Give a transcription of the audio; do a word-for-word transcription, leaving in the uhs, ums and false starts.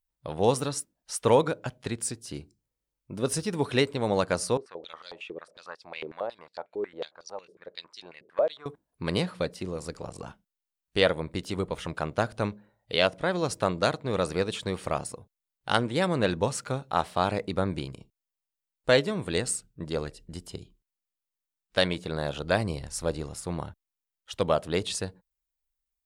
Возраст строго от тридцати. двадцатидвухлетнего молокососа, угрожающего рассказать моей маме, какой я оказалась меркантильной тварью, мне хватило за глаза. Первым пяти выпавшим контактам я отправила стандартную разведочную фразу «Andiamo nel bosco a fare i bambini». «Пойдем в лес делать детей». Томительное ожидание сводило с ума. Чтобы отвлечься,